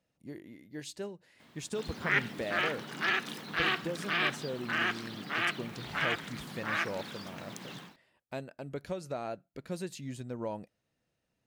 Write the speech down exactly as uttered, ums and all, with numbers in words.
you're you're still you're still becoming better, but it doesn't necessarily mean it's going to help you finish off the marathon. And and because that because it's using the wrong